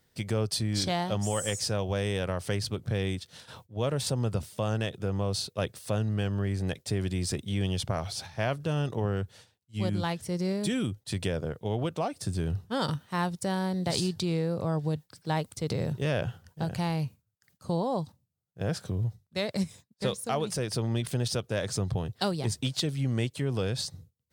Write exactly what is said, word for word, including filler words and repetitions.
could go to Chefs. A More Excel Way at our Facebook page. What are some of the fun, the most like fun memories and activities that you and your spouse have done or you would like to do do together or would like to do? Huh. Have done that you do or would like to do. Yeah. yeah. Okay. Cool. That's cool. There, so, so I would say, so when we finish up that excellent point, oh yeah, is each of you make your list